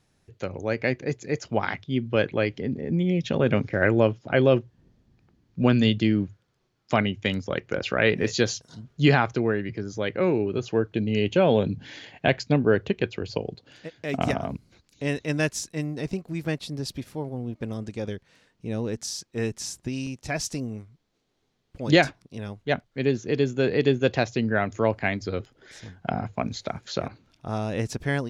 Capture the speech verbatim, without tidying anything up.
though. Like I, it's it's wacky, but like in, in the A H L, I don't care. I love I love when they do funny things like this, right? It's just you have to worry because it's like, oh, this worked in the A H L and X number of tickets were sold. Uh, yeah, um, and and that's and I think we've mentioned this before when we've been on together. You know, it's it's the testing point. Yeah, you know, yeah, it is. It is the it is the testing ground for all kinds of uh, fun stuff. So uh, it's apparently